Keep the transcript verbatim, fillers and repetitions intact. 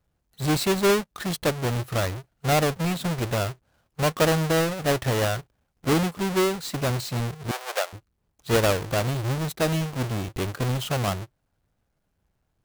जिसेजौ ख्रीष्टाब्दनिफ्राय नारदनि संगीता मकरंद रायथाइया बयनिख्रुइबो सिगांसिन लिरजादों, जेराव दानि हिंदुस्तानी गुदि देंखोनि समान।